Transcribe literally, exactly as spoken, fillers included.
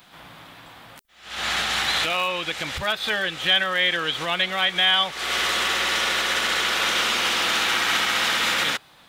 So the compressor and generator is running right now.